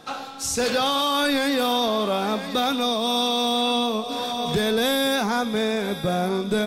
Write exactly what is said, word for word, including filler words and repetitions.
صدای یا ربنا دل همه بنده